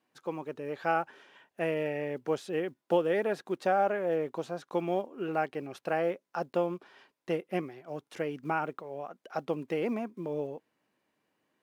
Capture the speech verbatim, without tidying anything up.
Es como que te deja, eh, pues, eh, poder escuchar, eh, cosas como la que nos trae Atom TM, o Trademark, o Atom TM, o